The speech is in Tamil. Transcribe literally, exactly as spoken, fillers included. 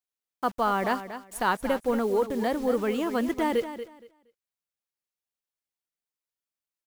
அப்பாடா, சாப்பிட போன ஓட்டுநர் ஒரு வழியா வந்துட்டாரு.